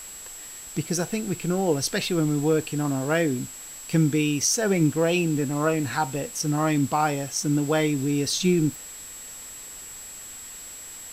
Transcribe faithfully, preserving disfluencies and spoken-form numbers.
Because I think we can all, especially when we're working on our own, can be so ingrained in our own habits and our own bias and the way we assume